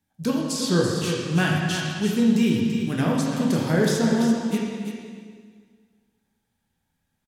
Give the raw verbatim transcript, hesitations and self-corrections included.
Don't search, match with Indeed. When I was looking to hire someone, it